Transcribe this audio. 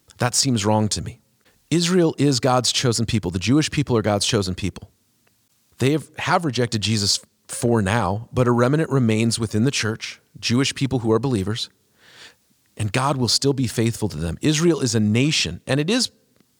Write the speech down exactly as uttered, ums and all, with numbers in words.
That seems wrong to me. Israel is God's chosen people. The Jewish people are God's chosen people. They have, have rejected Jesus for now, but a remnant remains within the church, Jewish people who are believers, and God will still be faithful to them. Israel is a nation, and it is